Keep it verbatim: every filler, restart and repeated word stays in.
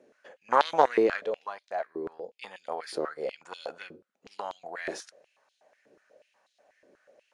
Normally, I don't like that rule in an O S R game, the, the long rest.